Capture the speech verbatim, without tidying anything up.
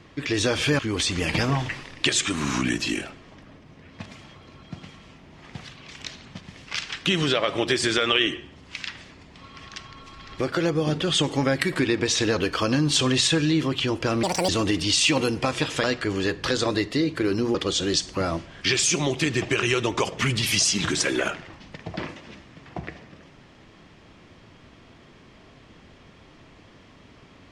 Que les affaires plus aussi bien qu'avant. Qu'est-ce que vous voulez dire? Qui vous a raconté ces âneries? Vos collaborateurs sont convaincus que les best-sellers de Cronen sont les seuls livres qui ont permis à votre maison d'édition de ne pas faire faillite, que vous êtes très endetté et que le nouveau est votre seul espoir. J'ai surmonté des périodes encore plus difficiles que celle-là.